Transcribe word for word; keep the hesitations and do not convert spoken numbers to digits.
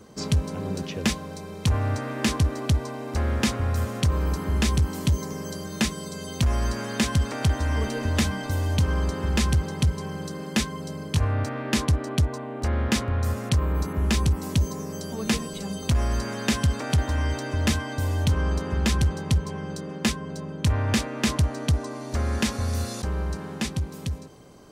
and on the chin.